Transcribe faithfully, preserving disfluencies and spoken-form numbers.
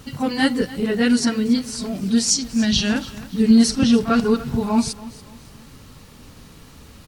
Les promenades et la dalle aux Ammonites sont deux sites majeurs de l'UNESCO Géoparc de Haute-Provence.